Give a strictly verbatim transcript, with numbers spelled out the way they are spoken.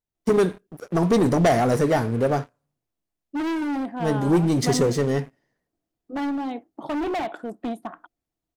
ที่มันน้องปีหนึ่งต้องแบกอะไรสักอย่างนึงได้ปะไม่ค่ะมันวิ่งยิงเฉยๆใช่ไหมไม่ไม่คนที่แบกคือปีสาม